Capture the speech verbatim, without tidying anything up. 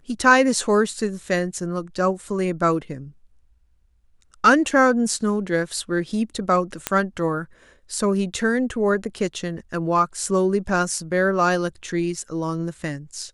He tied his horse to the fence and looked doubtfully about him. Untrodden snowdrifts were heaped about the front door, so he turned toward the kitchen and walked slowly past the bare lilac trees along the fence.